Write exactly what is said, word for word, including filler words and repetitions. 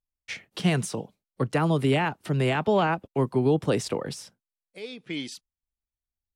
cancel, or download the app from the Apple app or Google Play stores. A P